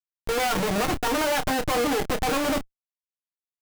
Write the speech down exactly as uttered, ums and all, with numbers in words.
கமலஹாசன் வந்து